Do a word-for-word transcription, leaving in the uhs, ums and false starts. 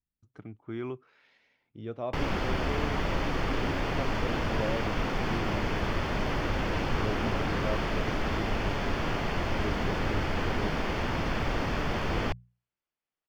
Tranquilo. E eu estava pensando